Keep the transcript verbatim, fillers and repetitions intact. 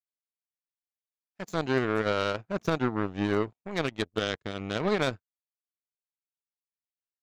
That's under, uh, that's under review. We're going to get back on that. We're going to